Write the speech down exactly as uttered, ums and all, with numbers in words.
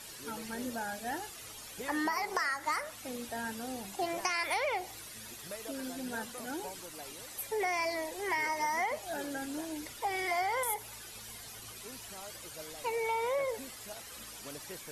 అమ్మని బాగా అమ్మని బాగా తింటాను తింటాను ఇది మాత్రం వెళ్ళను